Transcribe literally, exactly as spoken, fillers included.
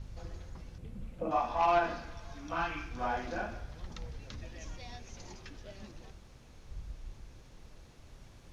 For the highest money raiser,